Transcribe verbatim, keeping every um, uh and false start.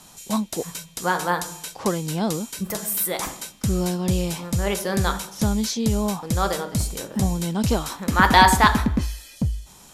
ワンコ。ワンワン。これ似合う？どっせ。具合悪い。無理すんな。寂しいよ。なでなでしてやる。もう寝なきゃ。また明日。